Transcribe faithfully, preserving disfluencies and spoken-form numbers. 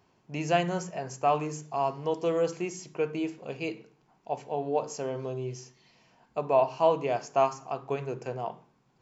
Designers and stylists are notoriously secretive ahead of award ceremonies about how their stars are going to turn out.